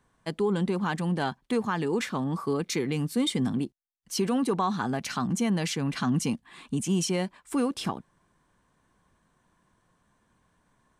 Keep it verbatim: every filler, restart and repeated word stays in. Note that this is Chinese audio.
在多轮对话中的对话流程和指令遵循能力，其中就包含了常见的使用场景以及一些富有挑战。